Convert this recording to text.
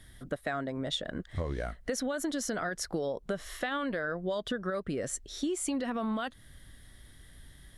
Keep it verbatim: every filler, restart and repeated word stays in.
the founding mission. Oh, yeah. This wasn't just an art school. The founder, Walter Gropius, he seemed to have a much